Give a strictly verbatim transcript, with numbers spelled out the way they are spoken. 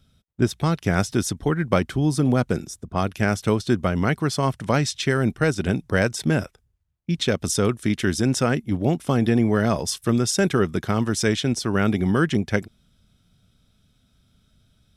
This podcast is supported by Tools and Weapons, the podcast hosted by Microsoft Vice Chair and President Brad Smith. Each episode features insight you won't find anywhere else from the center of the conversation surrounding emerging technology.